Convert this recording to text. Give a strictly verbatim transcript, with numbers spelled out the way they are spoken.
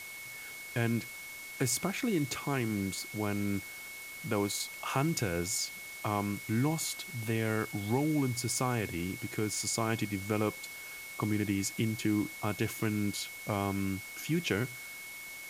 And especially in times when those hunters um, lost their role in society because society developed communities into a different um, future,